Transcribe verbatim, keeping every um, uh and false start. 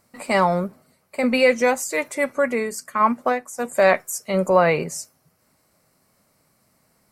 A kiln can be adjusted to produce complex effects in glaze.